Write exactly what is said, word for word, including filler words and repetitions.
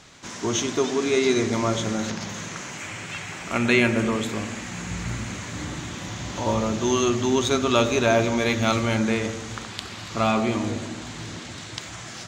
कोशिश तो पूरी है। ये देखें माशाल्लाह से अंडे ही अंडे दोस्तों, और दूर दूर से तो लग ही रहा है कि मेरे ख्याल में अंडे ख़राब ही होंगे।